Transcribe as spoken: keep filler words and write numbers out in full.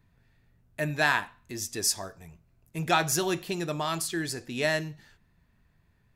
And that is disheartening. In Godzilla King of the Monsters, at the end,